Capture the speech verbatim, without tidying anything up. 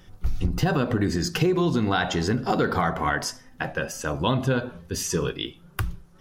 Inteva produces cables and latches and other car parts at the Salonta facility.